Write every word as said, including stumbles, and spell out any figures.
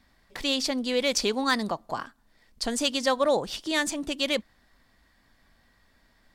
크리에이션 기회를 제공하는 것과 전 세계적으로 희귀한 생태계를